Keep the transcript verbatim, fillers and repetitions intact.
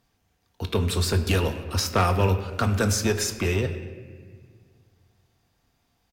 O tom, co se dělo a stávalo, kam ten svět spěje?